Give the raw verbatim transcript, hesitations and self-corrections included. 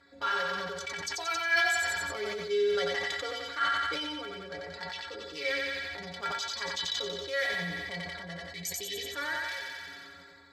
bottom of the transformers, or you do like that quilt path thing where you like attach a quilt here and attach, attach a quilt here and then you can kind of three sixty her.